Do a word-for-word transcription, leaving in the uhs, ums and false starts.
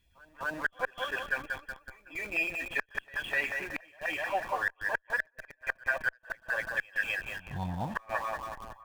system, you need to just say, hey, go for it.